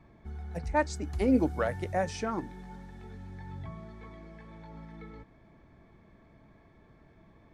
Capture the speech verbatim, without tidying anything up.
Attach the angle bracket as shown.